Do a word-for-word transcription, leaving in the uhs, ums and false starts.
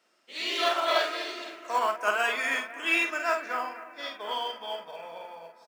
Quand elle a eu pris mon argent, et bon, bon, bon.